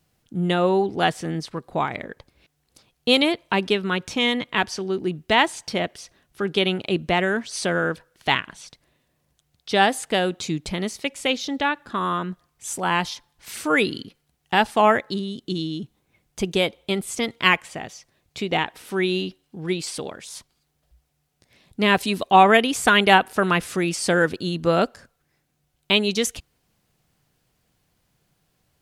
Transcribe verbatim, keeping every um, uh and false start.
No lessons required. In it, I give my ten absolutely best tips for getting a better serve fast. Just go to tennisfixation.com slash free, F R E E, to get instant access to that free resource. Now, if you've already signed up for my free serve ebook and you just